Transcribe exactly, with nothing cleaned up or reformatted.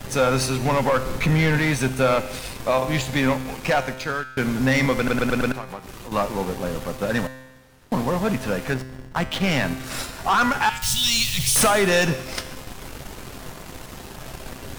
Uh, this is one of our communities that uh, uh, used to be a Catholic church, and the name of it, we'll talk about a, lot, a little bit later, but uh, anyway. I'm going to wear a hoodie today because I can. I'm actually excited